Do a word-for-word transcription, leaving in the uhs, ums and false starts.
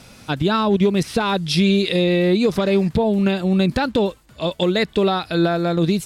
di audio, messaggi. Eh, io farei un po' un, un intanto ho, ho letto la, la, la notizia